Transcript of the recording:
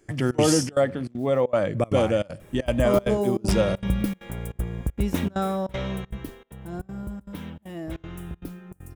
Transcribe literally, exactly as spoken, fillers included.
Board of directors went away. Bye-bye. But uh, yeah, no, oh, it was. Uh, it's now.